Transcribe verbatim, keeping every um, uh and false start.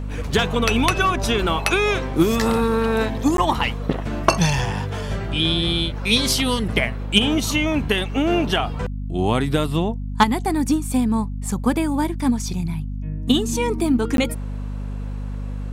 じゃあこの芋焼酎のううーウーロンハイ。い飲酒運転飲酒運転うんじゃ終わりだぞ。あなたの人生もそこで終わるかもしれない。飲酒運転撲滅。